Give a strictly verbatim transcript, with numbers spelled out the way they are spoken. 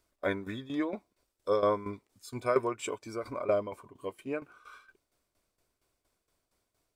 ein Video. Ähm, zum Teil wollte ich auch die Sachen alle einmal fotografieren.